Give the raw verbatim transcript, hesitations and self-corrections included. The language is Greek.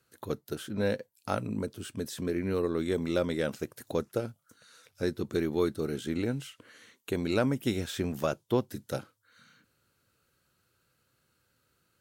Είναι, αν με, τους, με τη σημερινή ορολογία μιλάμε για ανθεκτικότητα, δηλαδή το περιβόητο resilience, και μιλάμε και για συμβατότητα.